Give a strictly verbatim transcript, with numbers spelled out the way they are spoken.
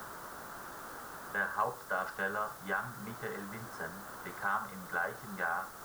Der Hauptdarsteller Jan Michael Vincent bekam im gleichen Jahr